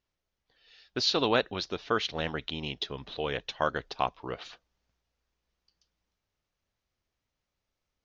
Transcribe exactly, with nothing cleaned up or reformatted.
The Silhouette was the first Lamborghini to employ a Targa top roof.